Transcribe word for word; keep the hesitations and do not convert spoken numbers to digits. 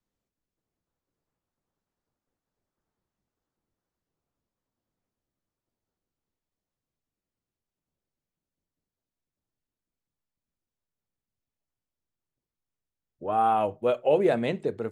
Wow, obviamente